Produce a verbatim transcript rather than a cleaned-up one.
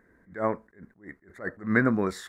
don't, we, it's like the minimalist